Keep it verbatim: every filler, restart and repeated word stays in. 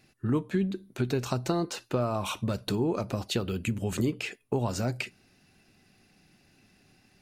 L'Opud peut être atteinte par bateau à partir de Dubrovnik, Orašák.